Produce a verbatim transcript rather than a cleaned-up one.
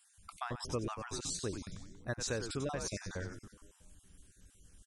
finds the lovers asleep, and says to Lysander,